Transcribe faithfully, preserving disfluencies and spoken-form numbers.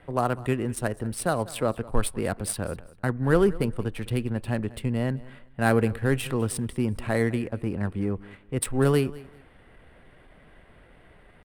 a lot of good insight themselves throughout the course of the episode. I'm really thankful that you're taking the time to tune in, and I would encourage you to listen to the entirety of the interview. It's really